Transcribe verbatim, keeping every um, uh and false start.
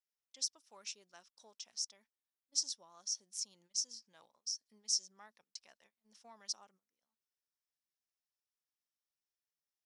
Just before she had left Colchester, Missus Wallace had seen Missus Knowles and Missus Markham together in the former's automobile.